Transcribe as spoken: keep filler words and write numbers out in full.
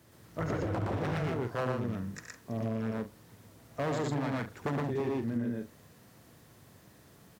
Actually, I have a problem. Uh, I was using like twenty-eight minute